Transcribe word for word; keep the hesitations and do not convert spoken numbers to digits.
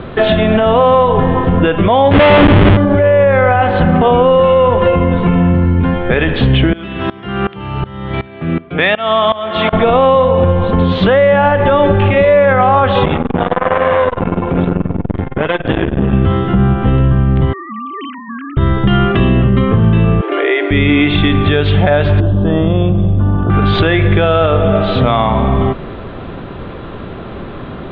She knows that moments are rare, I suppose, but it's true. Then on she goes to say I don't care, or she knows that I do. Maybe she just has to sing for the sake of the song.